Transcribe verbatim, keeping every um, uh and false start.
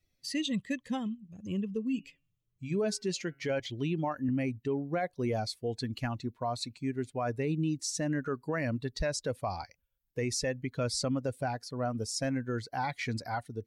Decision could come by the end of the week. U S District Judge Lee Martin may directly ask Fulton County prosecutors why they need Senator Graham to testify. They said because some of the facts around the senator's actions after the